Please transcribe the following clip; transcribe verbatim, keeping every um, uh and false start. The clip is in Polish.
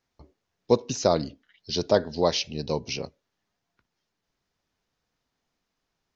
"Podpisali, że tak właśnie dobrze."